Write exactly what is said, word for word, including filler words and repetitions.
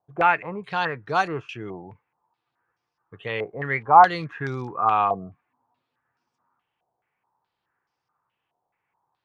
got any kind of gut issue, okay, in regarding to um,